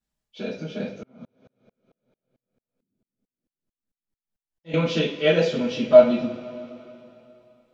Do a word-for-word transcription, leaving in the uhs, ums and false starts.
Certo, certo. E, non ci- e adesso non ci parli tu.